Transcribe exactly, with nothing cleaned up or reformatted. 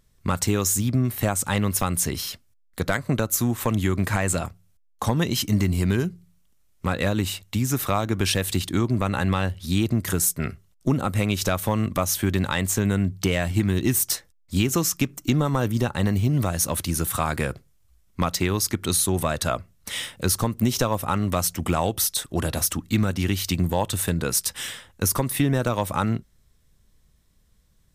Matthäus sieben, Vers einundzwanzig. Gedanken dazu von Jürgen Kaiser. Komme ich in den Himmel? Mal ehrlich, diese Frage beschäftigt irgendwann einmal jeden Christen. Unabhängig davon, was für den Einzelnen der Himmel ist. Jesus gibt immer mal wieder einen Hinweis auf diese Frage. Matthäus gibt es so weiter. Es kommt nicht darauf an, was du glaubst oder dass du immer die richtigen Worte findest. Es kommt vielmehr darauf an,